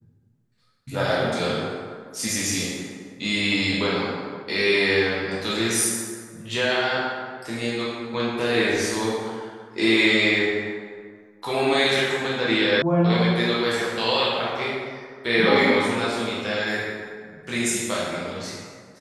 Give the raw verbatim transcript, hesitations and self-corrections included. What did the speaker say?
Claro, claro. Sí, sí, sí. Y bueno, eh, entonces ya teniendo en cuenta eso, eh, ¿cómo me recomendaría? Obviamente no puede ser todo el parque, pero digamos una zonita principal, digámoslo así.